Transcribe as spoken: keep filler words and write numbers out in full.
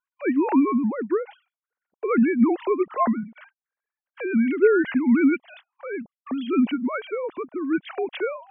I yawn under my breath, but I made no further comment. And in a very few minutes, I presented myself at the Ritz Hotel.